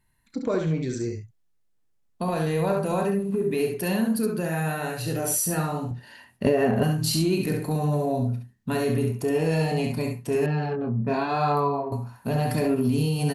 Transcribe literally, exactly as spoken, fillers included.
Tu pode me dizer? Olha, eu adoro M P B, tanto da geração eh, antiga, como Maria Bethânia, Caetano, Gal, Ana Carolina.